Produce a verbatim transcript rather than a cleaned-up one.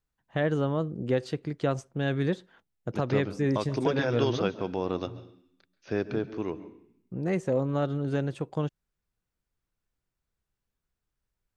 her zaman gerçeklik yansıtmayabilir. Ya, E tabii tabii. hepsi için Aklıma geldi o söylemiyorum bunu. sayfa bu arada. F P Pro. Neyse, onların üzerine çok